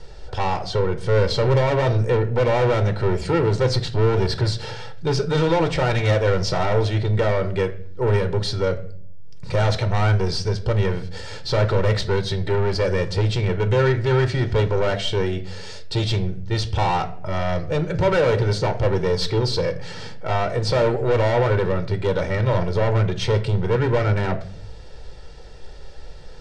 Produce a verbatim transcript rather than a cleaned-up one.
part sorted first. So what I run, what I run the crew through is let's explore this, because there's there's a lot of training out there in sales. You can go and get audio books of the cows come home. There's there's plenty of so-called experts and gurus out there teaching it, but very very few people are actually teaching this part, um, and, and primarily because it's not probably their skill set. Uh, and so what I wanted everyone to get a handle on is I wanted to check in with everyone in our